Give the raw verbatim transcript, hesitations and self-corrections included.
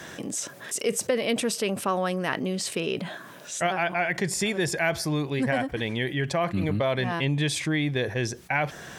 It's been interesting following that news feed. So. I, I could see this absolutely happening. You're, you're talking mm-hmm. about an yeah. industry that has absolutely